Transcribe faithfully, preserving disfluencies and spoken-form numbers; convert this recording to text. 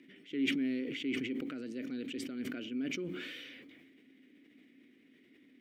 Chcieliśmy, chcieliśmy się pokazać z jak najlepszej strony w każdym meczu.